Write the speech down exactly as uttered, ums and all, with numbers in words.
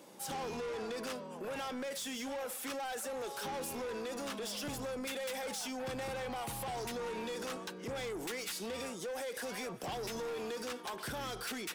Talk, little nigga. When I met you, you were felines in Lacoste, little nigga. The streets love me, they hate you, and that ain't my fault, little nigga. You ain't rich, nigga. Your head could get bought, little nigga. I'm concrete.